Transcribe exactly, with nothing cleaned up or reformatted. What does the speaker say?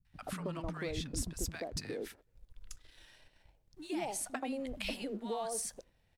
from, from an operations perspective. perspective. Yes, I mean, it was